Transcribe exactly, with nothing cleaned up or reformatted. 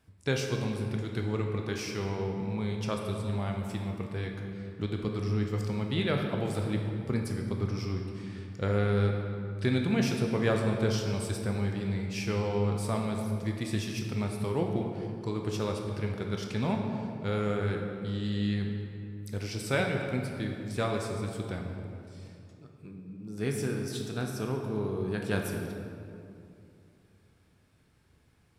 Теж в одному з інтерв'ю ти говорив про те, що ми часто знімаємо фільми про те, як люди подорожують в автомобілях або взагалі, в принципі, подорожують. Е, ти не думаєш, що це пов'язано теж з системою війни? Що саме з дві тисячі чотирнадцятого року, коли почалась підтримка Держкіно, е, і режисери, в принципі, взялися за цю тему? Здається, з чотирнадцятого року, як я це